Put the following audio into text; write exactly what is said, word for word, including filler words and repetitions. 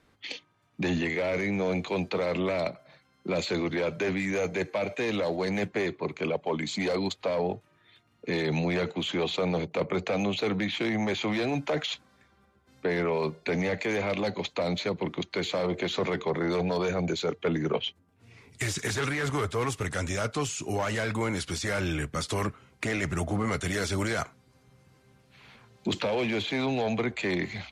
de llegar y no encontrar la, la seguridad debida de parte de la U N P, porque la policía, Gustavo, eh, muy acuciosa, nos está prestando un servicio, y me subí en un taxi, pero tenía que dejar la constancia porque usted sabe que esos recorridos no dejan de ser peligrosos. ¿Es, es el riesgo de todos los precandidatos o hay algo en especial, Pastor, que le preocupe en materia de seguridad? Gustavo, yo he sido un hombre que